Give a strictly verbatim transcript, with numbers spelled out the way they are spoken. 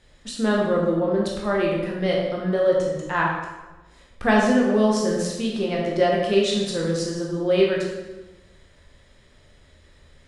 first member of the Women's Party to commit a militant act. President Wilson, speaking at the dedication services of the Labor